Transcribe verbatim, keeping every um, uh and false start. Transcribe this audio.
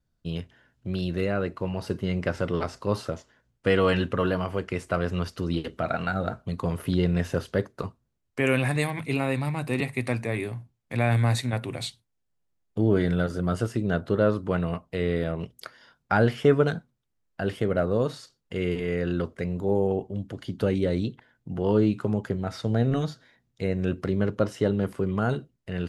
mi, mi idea de cómo se tienen que hacer las cosas, pero el problema fue que esta vez no estudié para nada, me confié en ese aspecto. Pero en las demás, en las demás materias, ¿qué tal te ha ido? En las demás asignaturas. Uy, en las demás asignaturas, bueno, eh, álgebra, álgebra dos, eh, lo tengo un poquito ahí ahí, voy como que más o menos, en el primer parcial me fue mal, en el